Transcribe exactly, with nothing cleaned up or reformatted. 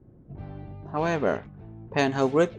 However, Penn Hogrick